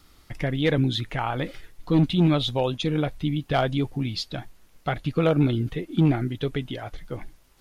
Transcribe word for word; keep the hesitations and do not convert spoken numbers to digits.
la carriera musicale, continua a svolgere l'attività di oculista, particolarmente in ambito pediatrico.